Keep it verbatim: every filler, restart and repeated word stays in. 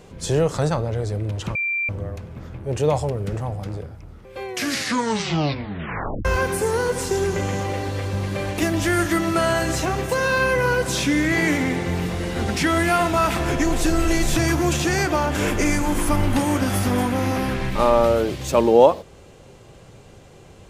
其实很想在这个节目能唱歌了，因为知道后面原创环节。编织着满腔的热情，这样吧，用尽力气呼吸吧，义无反顾的走吧。呃，小罗。